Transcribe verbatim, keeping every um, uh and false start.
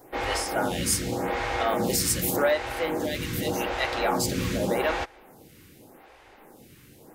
this size. Um, this is a thread fin dragonfish, Echiostoma barbatum.